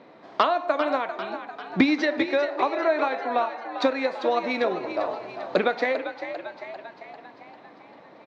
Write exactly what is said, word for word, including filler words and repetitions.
ആ തമിഴ്നാട്ടിൽ B J പിക്ക് അവരുടേതായിട്ടുള്ള ചെറിയ സ്വാധീനവും ഉണ്ടാവും. ഒരു പക്ഷേ